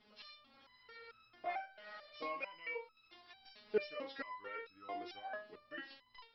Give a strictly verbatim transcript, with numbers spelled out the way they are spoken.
So on that note, this show's copyrighted to the Old Miss R with Beats.